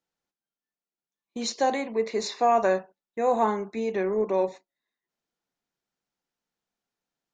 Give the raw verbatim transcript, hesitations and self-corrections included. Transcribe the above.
He studied with his father, Johann Peter Rudolph.